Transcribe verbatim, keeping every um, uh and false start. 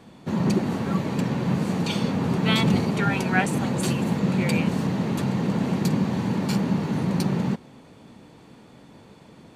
Then during wrestling season, period.